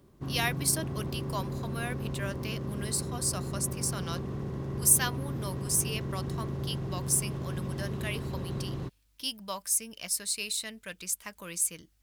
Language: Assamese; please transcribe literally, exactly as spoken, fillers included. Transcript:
ইয়াৰ পিছত অতি কম সময়ৰ ভিতৰতে ঊনৈছ শ ছষষ্ঠি চনত ওছামু নগুচিয়ে প্ৰথম কিকবক্সিং অনুমোদনকাৰী সমিতি কিকবক্সিং এছ'চিয়েশ্যন প্ৰতিষ্ঠা কৰিছিল।